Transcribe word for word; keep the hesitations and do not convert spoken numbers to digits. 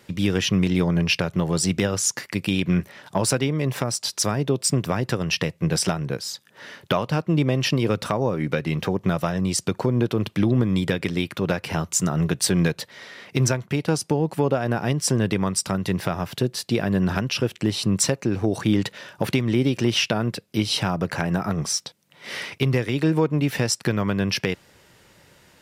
sibirischen Millionenstadt Nowosibirsk gegeben, außerdem in fast zwei Dutzend weiteren Städten des Landes. Dort hatten die Menschen ihre Trauer über den Tod Nawalnys bekundet und Blumen niedergelegt oder Kerzen angezündet. In Sankt Petersburg wurde eine einzelne Demonstrantin verhaftet, die einen handschriftlichen Zettel hochhielt, auf dem lediglich stand: Ich habe keine Angst. In der Regel wurden die Festgenommenen später